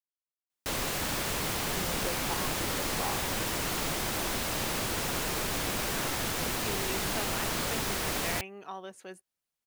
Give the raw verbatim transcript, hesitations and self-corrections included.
Thank you so much. Thank you for sharing all this wisdom.